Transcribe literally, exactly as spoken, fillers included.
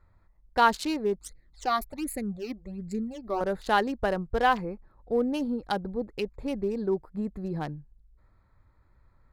ਕਾਸ਼ੀ ਵਿਚ ਸ਼ਾਸਤਰੀ ਸੰਗੀਤ ਦੀ ਜਿੰਨੀ ਗੌਰਵਸ਼ਾਲੀ ਪਰੰਪਰਾ ਹੈ, ਓਨੇ ਹੀ ਅਦਭੁਤ ਇੱਥੇ ਦੇ ਲੋਕ-ਗੀਤ ਵੀ ਹਨ.